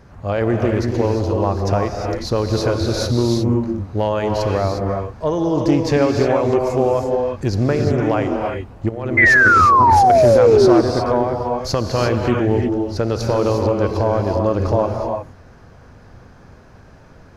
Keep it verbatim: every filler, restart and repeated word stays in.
Uh, everything is closed and locked tight, so it just has a smooth lines throughout. Other little details you want to look for is mainly light. You want to make sure it's reflecting down the side of the car. Sometimes people will send us photos of their car and there's another car